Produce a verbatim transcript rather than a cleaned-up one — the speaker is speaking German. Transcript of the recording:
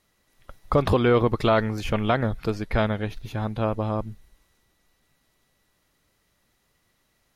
Kontrolleure beklagen sich schon lange, dass sie keine rechtliche Handhabe haben.